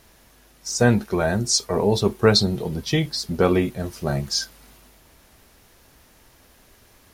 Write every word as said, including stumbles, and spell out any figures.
Scent glands are also present on the cheeks, belly and flanks.